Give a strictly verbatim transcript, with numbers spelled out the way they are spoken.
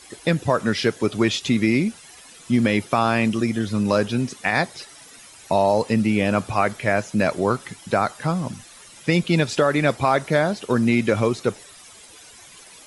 In partnership with Wish T V, you may find Leaders and Legends at all indiana podcast network dot com. Thinking of starting a podcast or need to host a